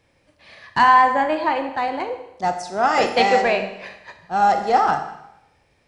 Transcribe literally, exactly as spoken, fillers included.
Uh, Zaliha in Thailand? That's right. Let's take and, a break. Uh, yeah.